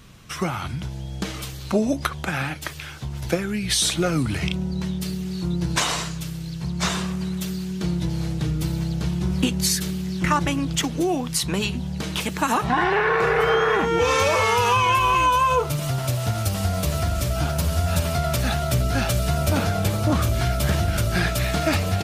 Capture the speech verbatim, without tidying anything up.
Run. Walk back very slowly. It's coming towards me, Kipper.